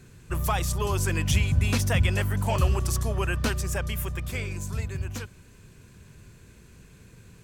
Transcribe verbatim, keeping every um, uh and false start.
The vice lords and the G Ds tagging every corner. Went to school with the thirteens, had beef with the kings, leading the trip.